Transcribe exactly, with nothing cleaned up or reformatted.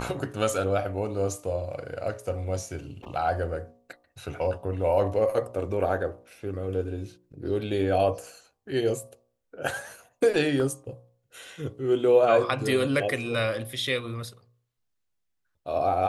كنت بسأل واحد بقول له يا اسطى، اكتر ممثل عجبك في الحوار كله، او اكبر اكتر دور عجبك في فيلم اولاد رزق؟ بيقول لي عاطف. ايه يا اسطى؟ ايه يا اسطى؟ بيقول له او قاعد حد يقول لك ال- مع- الفيشاوي مثلا.